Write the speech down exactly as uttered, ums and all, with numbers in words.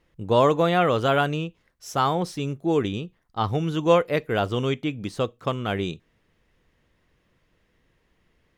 গড়গঞা ৰজা-ৰাণী চাও চিংকুৱৰী আহোম যুগৰ এক ৰাজনৈতিক বিচক্ষণ নাৰী।